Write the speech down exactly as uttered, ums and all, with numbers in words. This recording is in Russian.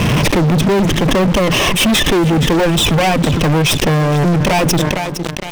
Как быть может какой-то фишкой или ты ловишь вайп от того, что не тратишь, тратишь, тратишь.